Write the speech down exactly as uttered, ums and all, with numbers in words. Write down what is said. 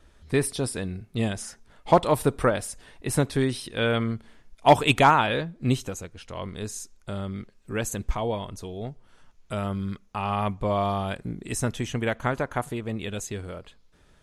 This just in, yes. Hot off the press. Ist natürlich ähm, auch egal, nicht, dass er gestorben ist, ähm, Rest in Power und so, ähm, aber ist natürlich schon wieder kalter Kaffee, wenn ihr das hier hört.